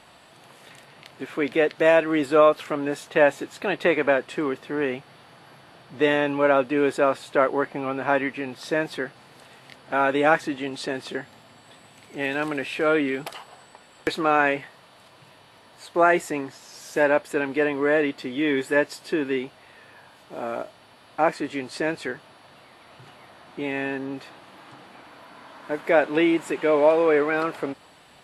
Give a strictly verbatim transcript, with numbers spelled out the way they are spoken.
If we get bad results from this test, it's going to take about two or three. Then what I'll do is I'll start working on the hydrogen sensor, uh, the oxygen sensor, and I'm going to show you. Here's my splicing setups that I'm getting ready to use. That's to the uh, oxygen sensor, and I've got leads that go all the way around from